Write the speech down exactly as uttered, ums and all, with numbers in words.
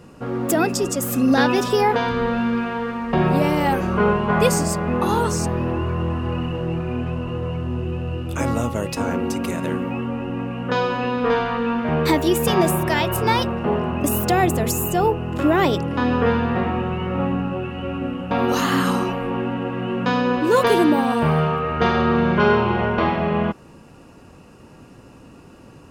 Don't you just love it here? Yeah, this is awesome. I love our time together. Have you seen the sky tonight? The stars are so bright. Wow! Look at them all!